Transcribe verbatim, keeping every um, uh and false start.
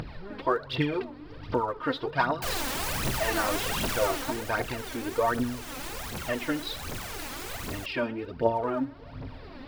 part two for Crystal Palace, and I was just uh, coming back in through the garden entrance and showing you the ballroom.